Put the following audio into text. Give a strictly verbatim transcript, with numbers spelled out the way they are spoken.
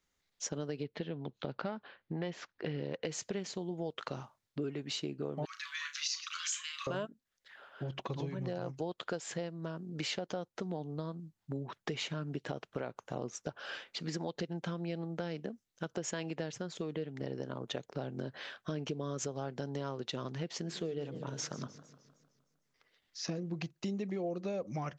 Sana da getiririm mutlaka. Nes, e, espressolu vodka. Böyle bir şey görmedim. Ben vodka duymadım. Vodka sevmem. Bir shot attım ondan. Muhteşem bir tat bıraktı ağızda. İşte bizim otelin tam yanındaydım. Hatta sen gidersen söylerim nereden alacaklarını, hangi mağazalardan ne alacağını. Hepsini söylerim ben sana. Sen bu gittiğinde bir orada market